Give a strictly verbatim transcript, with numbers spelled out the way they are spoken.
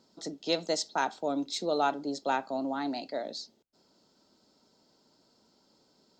to give this platform to a lot of these Black-owned winemakers.